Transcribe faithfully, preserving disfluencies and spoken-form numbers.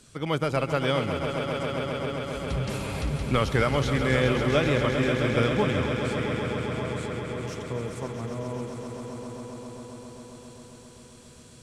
¿Cómo estás, Arratsaldeon? Nos quedamos sin el Gudari a partir del treinta de junio. Esto de forma no